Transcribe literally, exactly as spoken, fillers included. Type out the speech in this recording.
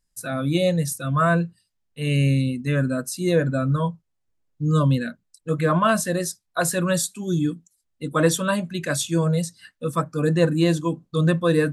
está bien, está mal, eh, de verdad sí, de verdad no. No, mira, lo que vamos a hacer es hacer un estudio de cuáles son las implicaciones, los factores de riesgo, dónde podrías